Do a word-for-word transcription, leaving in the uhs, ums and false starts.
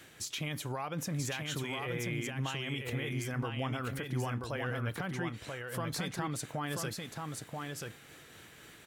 It's Chance Robinson. He's Chance actually Robinson. a he's actually Miami commit. He's the number Miami one hundred fifty-one player in the country from Saint Thomas Aquinas. From Saint Thomas Aquinas.